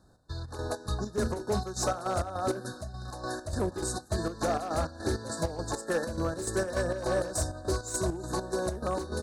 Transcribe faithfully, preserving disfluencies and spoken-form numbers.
Y debo confesar que aunque he sufrido ya las noches que no estés, sufriré aún